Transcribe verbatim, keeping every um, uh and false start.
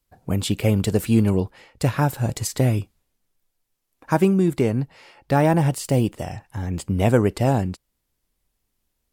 when she came to the funeral, to have her to stay. Having moved in, Diana had stayed there and never returned.